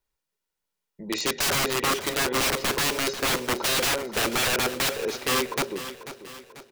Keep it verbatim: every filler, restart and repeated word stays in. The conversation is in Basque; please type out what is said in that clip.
Bisitaren iruzkinak ulertzeko mezuaren bukaeran galderaren bat eskainiko dut.